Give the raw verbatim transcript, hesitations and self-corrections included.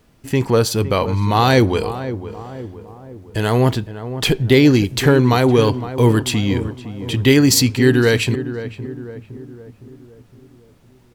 think less about my will, and I want to t- daily turn my will over to you, to daily seek your direction.